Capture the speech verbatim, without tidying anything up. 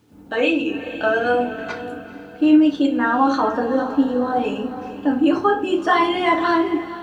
เอ้ยเออพี่ไม่คิดนะว่าเขาจะเลือกพี่เว้ยแต่พี่โคตรดีใจเลยอะทัน